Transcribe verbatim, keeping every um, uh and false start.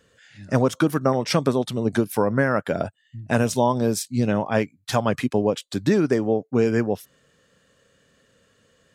Yeah. And what's good for Donald Trump is ultimately good for America. Mm-hmm. And as long as, you know, I tell my people what to do, they will, they will